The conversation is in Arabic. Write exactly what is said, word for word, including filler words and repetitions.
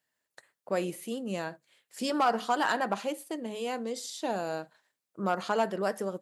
كويسين يعني. في مرحلة أنا باحس إن هي مش مرحلة دلوقتي واخ